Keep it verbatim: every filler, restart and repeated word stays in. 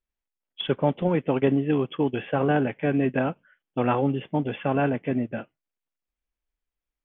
Ce canton est organisé autour de Sarlat-la-Canéda dans l'arrondissement de Sarlat-la-Canéda.